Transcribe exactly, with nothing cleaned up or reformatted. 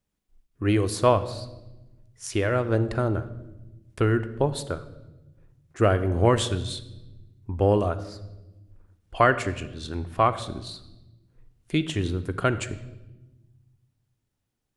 Rio Sauce, Sierra Ventana, Third Posta, Driving Horses, Bolas, Partridges and Foxes, Features of the Country.